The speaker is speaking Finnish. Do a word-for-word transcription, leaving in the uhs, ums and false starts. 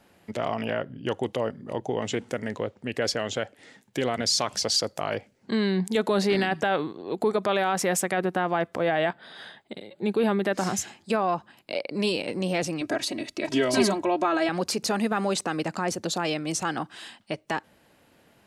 on ja joku, toi, joku on sitten, niin kuin, että mikä se on se tilanne Saksassa tai mm, joku on siinä, että kuinka paljon asiassa käytetään vaippoja ja niin kuin ihan mitä tahansa. Joo, niin, niin Helsingin pörssin yhtiöt. Joo. Siis on globaaleja, mutta sitten se on hyvä muistaa, mitä Kaisa tuossa aiemmin sanoi, että